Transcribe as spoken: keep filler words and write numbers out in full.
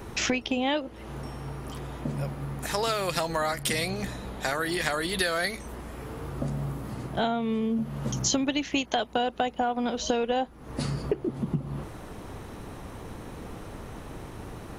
Freaking out. Uh, hello, Helmarock King. How are you? How are you doing? Um, somebody feed that bird bicarbonate of soda.